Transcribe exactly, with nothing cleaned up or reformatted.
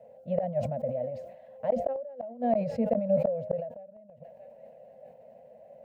y daños materiales. A esta hora, a la una y siete minutos de la tarde,